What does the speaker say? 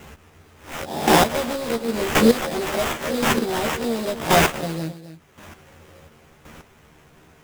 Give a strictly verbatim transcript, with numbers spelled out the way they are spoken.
Weiterhin resultiert eine festgelegte Leistung in der Kreissäge.